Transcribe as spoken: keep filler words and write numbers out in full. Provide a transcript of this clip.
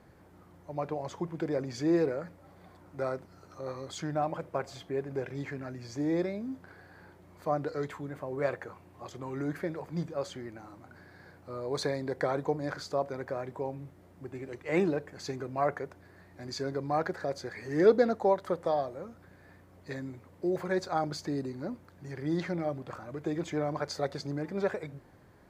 Omdat we ons goed moeten realiseren dat uh, Suriname gaat participeren in de regionalisering van de uitvoering van werken. Als we het nou leuk vinden of niet als Suriname. Uh, we zijn de CARICOM ingestapt en de CARICOM betekent uiteindelijk een single market. En die single market gaat zich heel binnenkort vertalen in overheidsaanbestedingen die regionaal moeten gaan. Dat betekent Suriname gaat straks niet meer kunnen zeggen, ik